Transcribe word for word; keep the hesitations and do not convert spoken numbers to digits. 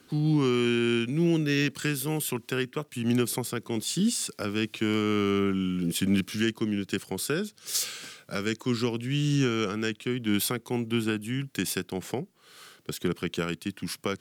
coup, euh, nous, on est présents sur le territoire depuis mille neuf cent cinquante-six, avec, euh, c'est une des plus vieilles communautés françaises, avec aujourd'hui euh, un accueil de cinquante-deux adultes et sept enfants, parce que la précarité ne touche pas